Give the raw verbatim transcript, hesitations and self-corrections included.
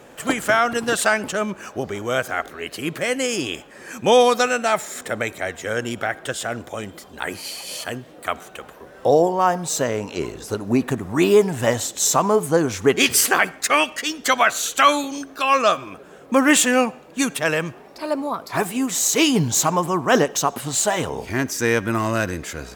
to be found in the sanctum will be worth a pretty penny. More than enough to make our journey back to Sunpoint nice and comfortable. All I'm saying is that we could reinvest some of those riches... It's like talking to a stone golem. Mauricio, you tell him. Tell him what? Have you seen some of the relics up for sale? Can't say I've been all that interested.